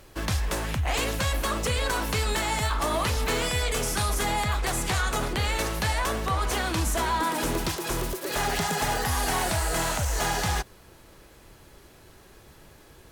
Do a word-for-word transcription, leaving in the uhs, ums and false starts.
Ich will von dir noch viel mehr, oh ich will dich so sehr, das kann doch nicht verboten sein. La, la, la, la, la, la, la.